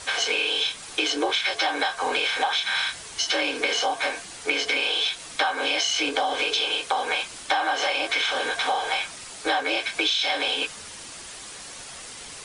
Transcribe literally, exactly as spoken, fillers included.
Z is muszkatem na kulifnasz. Stoim bez open, bez dej. Tam jest si dol vidjeni pomy. Tam a zajęty film twolny. Na miek piszemy.